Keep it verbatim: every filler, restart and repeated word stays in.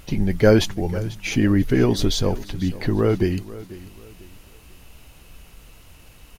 Meeting the Ghost Woman, she reveals herself to be Kurobe.